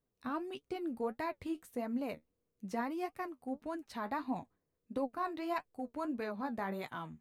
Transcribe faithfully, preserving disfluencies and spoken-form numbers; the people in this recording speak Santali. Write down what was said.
ᱟᱢ ᱢᱤᱫᱴᱟᱝ ᱜᱚᱴᱟ ᱴᱷᱤᱠ ᱥᱮᱢᱞᱮᱫ ᱡᱟᱹᱨᱤ ᱟᱠᱟᱱ ᱠᱩᱯᱚᱱ ᱪᱷᱟᱰᱟ ᱦᱚᱸ ᱫᱳᱠᱟᱱ ᱨᱮᱭᱟᱜ ᱠᱩᱯᱚᱱ ᱵᱮᱣᱦᱟᱨ ᱫᱟᱲᱮᱭᱟᱜᱼᱟᱢ ᱾